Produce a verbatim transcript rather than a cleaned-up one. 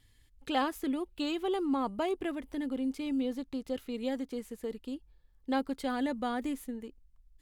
క్లాసులో కేవలం మా అబ్బాయి ప్రవర్తన గురించే మ్యూజిక్ టీచర్ ఫిర్యాదు చేసేసరికి నాకు చాలా బాధేసింది.